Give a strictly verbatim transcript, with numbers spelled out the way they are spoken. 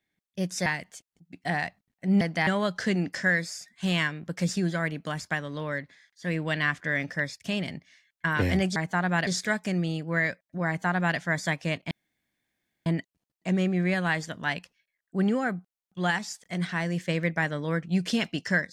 It's that uh, that Noah couldn't curse Ham because he was already blessed by the Lord, so he went after and cursed Canaan. Um, yeah. And again, I thought about it. It struck in me where where I thought about it for a second, and, and it made me realize that, like, when you are blessed and highly favored by the Lord, you can't be cursed.